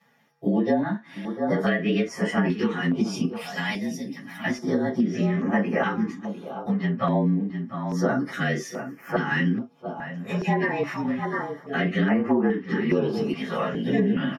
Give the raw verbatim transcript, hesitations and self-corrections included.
Oder, weil wir jetzt wahrscheinlich doch ein bisschen kleiner sind im Kreis derer, die sich am Heiligabend um den Baum so am Kreis vereinen. Ein Kleinvogel, ja, das ist wie gesagt.